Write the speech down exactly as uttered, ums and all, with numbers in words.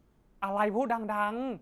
อะไรพูดดังๆ